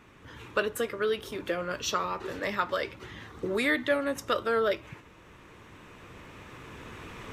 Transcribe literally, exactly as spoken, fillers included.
But it's like a really cute donut shop, and they have like weird donuts, but they're like